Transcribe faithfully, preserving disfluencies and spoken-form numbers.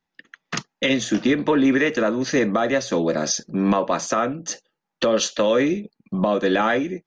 En su tiempo libre traduce varias obras: Maupassant, Tolstoi, Baudelaire